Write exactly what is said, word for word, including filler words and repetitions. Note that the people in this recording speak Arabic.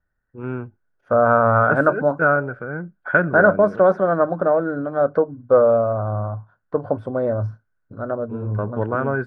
امم. بس فهنا في مصر، لسه يعني فاهم حلو هنا في يعني. مصر مثلا انا ممكن اقول ان انا توب آه، توب خمسمية مثلا. انا من مم. طب والله من نايس